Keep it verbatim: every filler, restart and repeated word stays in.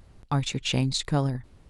Archer changed color.